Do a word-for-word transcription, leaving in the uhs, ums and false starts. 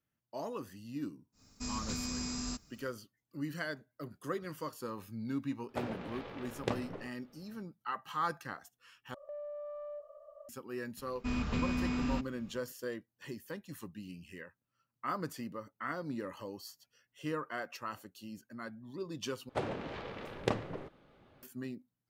all of you, honestly, because we've had a great influx of new people in the group recently, and even our podcast has recently. And so I want to take the moment and just say, hey, thank you for being here. I'm Atiba. I'm your host here at Traffic Keys, and I really just want with me